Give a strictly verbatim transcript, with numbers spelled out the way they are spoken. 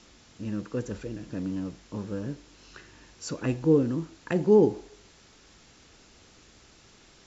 you know, because the friend are coming o~ over so I go you know I go